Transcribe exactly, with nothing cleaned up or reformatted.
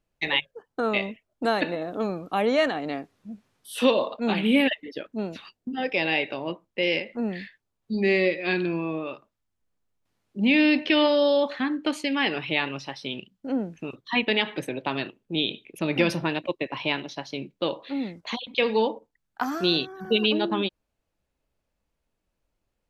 けないっうん。て。ないね。うん。ありえないね。そう、あうん。りえないでしょ。うん。そんなわけないと思って、うん。で、あの、入居半年前の部屋の写真、うん。そのサイトにアップするために、そのうん。業者さんが撮ってた部屋の写真と、うん。退去後に確ああ、認のためにうん。